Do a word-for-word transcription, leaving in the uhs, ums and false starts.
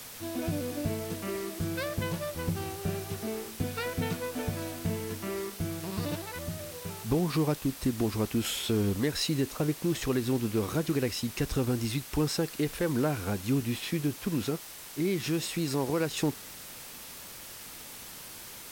Bonjour à toutes et bonjour à tous, merci d'être avec nous sur les ondes de Radio Galaxie quatre-vingt-dix-huit point cinq F M, la radio du sud toulousain, et je suis en relation